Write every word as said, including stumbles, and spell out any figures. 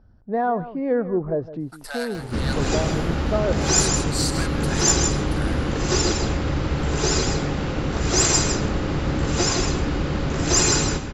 Now hear who has detained so long in silence.